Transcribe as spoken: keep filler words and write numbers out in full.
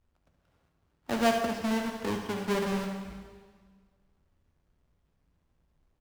А завтра сможете идти в город?